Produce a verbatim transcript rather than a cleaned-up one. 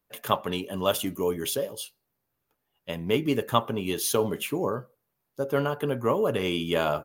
company unless you grow your sales. And maybe the company is so mature that they're not going to grow at a uh,